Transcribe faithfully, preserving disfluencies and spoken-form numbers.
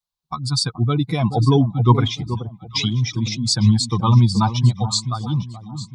Pak zase u velikém oblouku do Vršic, čímž liší se město velmi značně od sta jiných.